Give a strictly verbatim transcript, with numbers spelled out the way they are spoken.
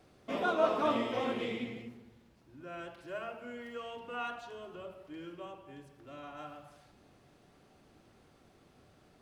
Let every old bachelor fill up his glass.